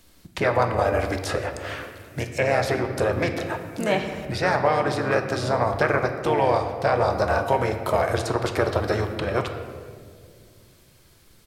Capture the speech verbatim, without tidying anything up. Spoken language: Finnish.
ja one-liner-vitsejä, niin eihän se juttele mitään. Ne. Niin sehän vaan oli silleen, että se sanoo tervetuloa, täällä on tänään komiikkaa, ja sitten se rupesi kertoa niitä juttuja, jotka